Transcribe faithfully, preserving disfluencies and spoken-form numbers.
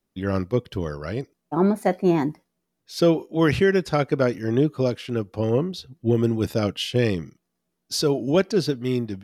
You're on book tour, right? Almost at the end. So we're here to talk about your new collection of poems, Woman Without Shame. So what does it mean to